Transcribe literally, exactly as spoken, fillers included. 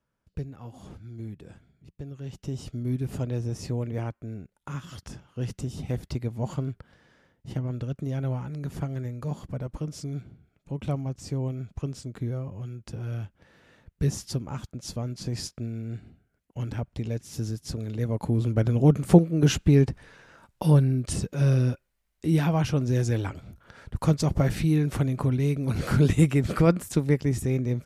Bin auch müde. Ich bin richtig müde von der Session. Wir hatten acht richtig heftige Wochen. Ich habe am dritten Januar angefangen in Goch bei der Prinzenproklamation, Prinzenkür und äh, bis zum achtundzwanzigsten und habe die letzte Sitzung in Leverkusen bei den Roten Funken gespielt. Und äh, ja, war schon sehr, sehr lang. Du konntest auch bei vielen von den Kollegen und Kolleginnen konntest du wirklich sehen, dem